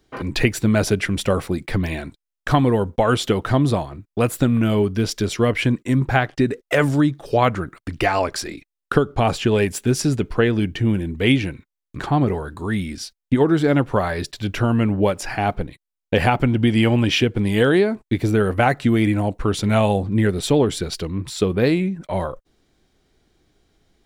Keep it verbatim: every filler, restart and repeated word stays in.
and takes the message from Starfleet Command. Commodore Barstow comes on, lets them know this disruption impacted every quadrant of the galaxy. Kirk postulates this is the prelude to an invasion, and Commodore agrees. He orders Enterprise to determine what's happening. They happen to be the only ship in the area because they're evacuating all personnel near the solar system, so they are